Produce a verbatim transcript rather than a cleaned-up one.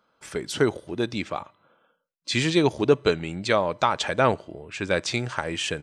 翡翠湖的地方。其实这个湖的本名叫大柴旦湖，是在青海省